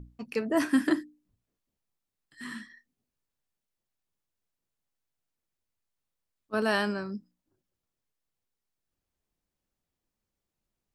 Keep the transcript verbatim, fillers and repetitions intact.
الكبدة. ولا انا.